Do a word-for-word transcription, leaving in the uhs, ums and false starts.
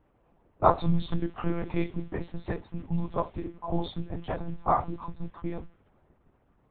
Dazu müssen wir Prioritäten besser setzen und uns auf die großen, entscheidenden Fragen konzentrieren.